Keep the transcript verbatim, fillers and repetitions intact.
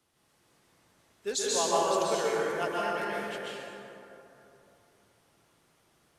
This follows Twitter, not Twitter.